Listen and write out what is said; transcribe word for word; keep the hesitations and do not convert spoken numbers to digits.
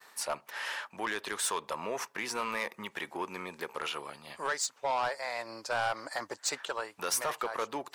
Более трехсот домов признаны непригодными для проживания. Доставка продуктов